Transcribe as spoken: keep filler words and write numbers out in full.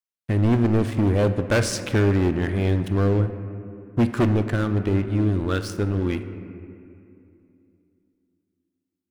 And even if you had the best security in your hands, Merlin, we couldn't accommodate you in less than a week.